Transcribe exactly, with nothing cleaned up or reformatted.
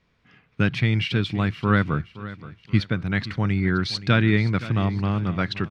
that changed his life forever. He spent the next twenty years studying the phenomenon of extraterrestrial